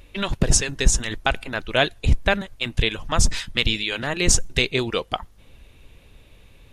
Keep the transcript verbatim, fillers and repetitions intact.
Los pinos presentes en el parque natural están entre los más meridionales de Europa.